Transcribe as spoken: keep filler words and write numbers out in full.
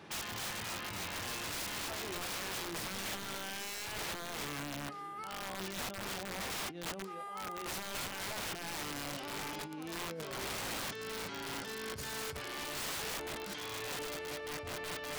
You know you always on my side. Yeah.